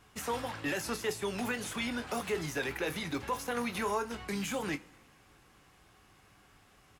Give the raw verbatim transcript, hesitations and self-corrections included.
décembre, l'association Move and Swim organise avec la ville de Port-Saint-Louis-du-Rhône une journée